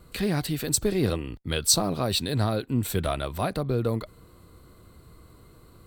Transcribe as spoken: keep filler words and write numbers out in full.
Kreativ inspirieren mit zahlreichen Inhalten für deine Weiterbildung.